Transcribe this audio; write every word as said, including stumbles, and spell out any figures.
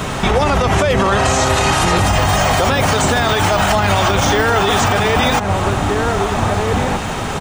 One of the favorites to make the Stanley Cup final this year, these Canadians.